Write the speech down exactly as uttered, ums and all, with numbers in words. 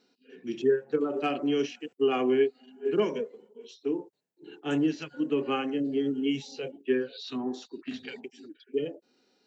gdzie te latarnie oświetlały drogę po prostu, a nie zabudowania, nie miejsca, gdzie są skupiska piłkarskie.